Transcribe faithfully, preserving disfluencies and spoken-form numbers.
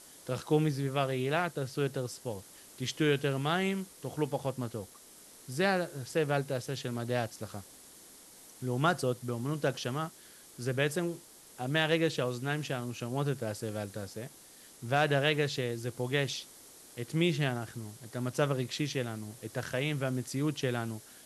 תרחקו מסביבה רעילה, תעשו יותר ספורט. תשתו יותר מים, תאכלו פחות מתוק. זה עשה ואל תעשה של מדעי ההצלחה. לעומת זאת, באמנות ההגשמה, זה בעצם מהרגע שהאוזניים שלנו שומעות את העשה ואל תעשה, ועד הרגע שזה פוגש את מי שאנחנו, את המצב הרגשי שלנו, את החיים והמציאות שלנו,